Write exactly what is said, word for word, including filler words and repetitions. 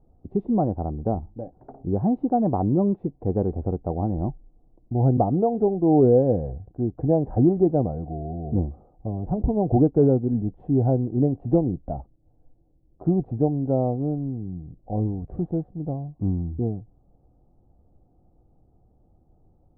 칠십만에 달합니다. 네. 이게 한 시간에 만 명씩 계좌를 개설했다고 하네요. 뭐 한 만 명 정도의 그 그냥 자율 계좌 말고 네. 어, 상품형 고객 계좌들을 유치한 은행 지점이 있다. 그 지점장은 어유 출세했습니다. 음. 예.